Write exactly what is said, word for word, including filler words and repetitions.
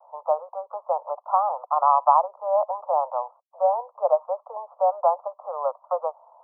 and thirty-three percent with Prime on all body care and candles. Then get a fifteen stem bunch of tulips for the